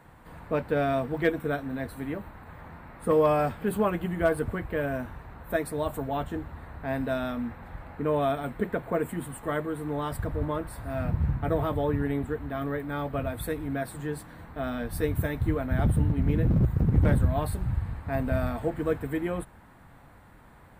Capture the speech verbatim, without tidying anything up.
but uh, we'll get into that in the next video. So uh, just want to give you guys a quick uh, thanks a lot for watching, and um, you know, uh, I've picked up quite a few subscribers in the last couple of months. Uh, I don't have all your names written down right now, but I've sent you messages uh, saying thank you, and I absolutely mean it. You guys are awesome, and I uh, hope you like the videos.